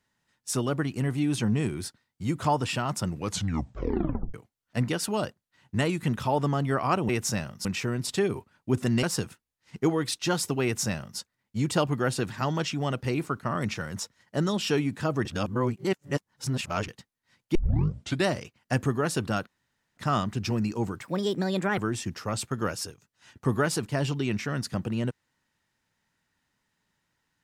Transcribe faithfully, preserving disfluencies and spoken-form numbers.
Celebrity interviews or news, you call the shots on what's in your portfolio. And guess what? Now you can call them on your auto way it sounds. Insurance too, with the Progressive. It works just the way it sounds. You tell Progressive how much you want to pay for car insurance, and they'll show you coverage if it's in the budget. Get today at Progressive dot com to join the over twenty-eight million drivers who trust Progressive. Progressive Casualty Insurance Company and